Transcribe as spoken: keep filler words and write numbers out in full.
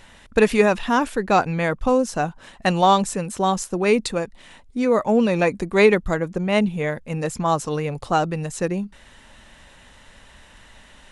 But if you have half forgotten Mariposa, and long since lost the way to it, you are only like the greater part of the men here in this mausoleum club in the city.